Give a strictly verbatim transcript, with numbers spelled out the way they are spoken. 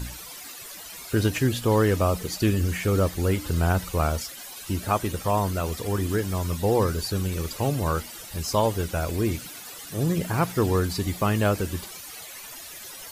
There's a true story about the student who showed up late to math class. He copied the problem that was already written on the board, assuming it was homework, and solved it that week. Only afterwards did he find out that the